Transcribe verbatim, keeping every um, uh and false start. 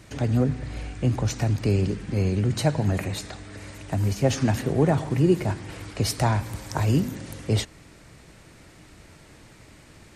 español en constante eh, lucha con el resto. La amnistía es una figura jurídica que está ahí, es